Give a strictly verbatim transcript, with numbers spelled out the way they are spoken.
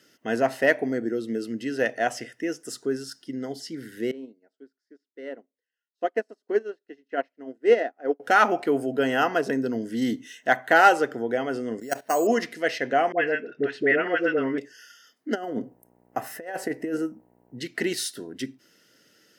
Mas a fé, como o Hebreus mesmo diz, é, é a certeza das coisas que não se veem, as coisas que se esperam. Só que essas coisas que a gente acha que não vê, é, é o carro que eu vou ganhar, mas ainda não vi. É a casa que eu vou ganhar, mas ainda não vi. É a saúde que vai chegar, mas ainda estou esperando, mas ainda não vi. Não. A fé é a certeza de Cristo, de